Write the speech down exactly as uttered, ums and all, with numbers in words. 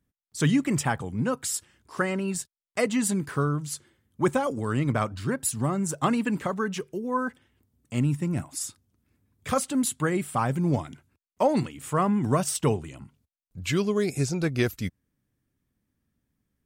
so you can tackle nooks, crannies, edges, and curves without worrying about drips, runs, uneven coverage, or anything else. Custom Spray five in one. Only from Rust-Oleum. Jewelry isn't a gift you...